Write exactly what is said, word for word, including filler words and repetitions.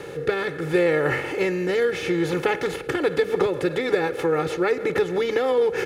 back there in their shoes. In fact, it's kind of difficult to do that for us, right? Because we know